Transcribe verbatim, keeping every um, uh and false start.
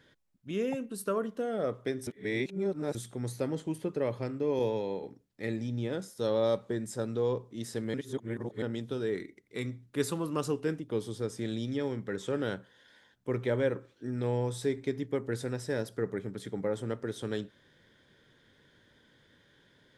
Bien, pues estaba ahorita pensando, pues como estamos justo trabajando en línea, estaba pensando y se me hizo el cuestionamiento de en qué somos más auténticos, o sea, si en línea o en persona. Porque, a ver, no sé qué tipo de persona seas, pero por ejemplo, si comparas a una persona